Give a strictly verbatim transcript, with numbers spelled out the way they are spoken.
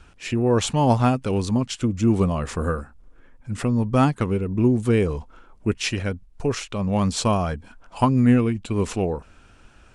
She wore a small hat that was much too juvenile for her, and from the back of it a blue veil, which she had pushed on one side, hung nearly to the floor.